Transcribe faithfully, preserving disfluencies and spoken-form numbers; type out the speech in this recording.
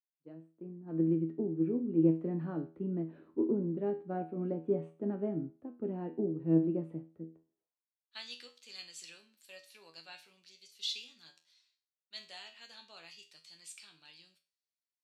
Justin hade blivit orolig efter en halvtimme och undrat varför hon lät gästerna vänta på det här ohövliga sättet. Han gick upp till hennes rum för att fråga varför hon blivit försenad, men där hade han bara hittat hennes kammarjungfru.